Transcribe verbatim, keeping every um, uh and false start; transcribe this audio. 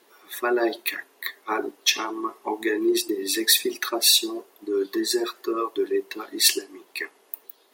Malaikak al-Cham organise des exfiltrations de déserteurs de l'État islamique.